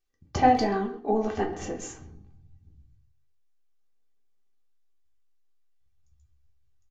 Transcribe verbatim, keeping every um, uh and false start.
Tear down all the fences.